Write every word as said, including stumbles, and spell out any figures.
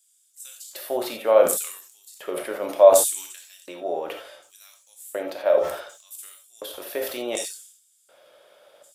forty drivers to have driven past the ward, offering to help. Was for fifteen years.